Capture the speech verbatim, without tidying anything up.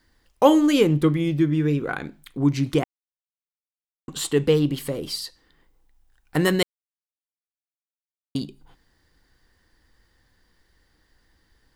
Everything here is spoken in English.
Only in W W E, right, would you get a monster babyface. And then they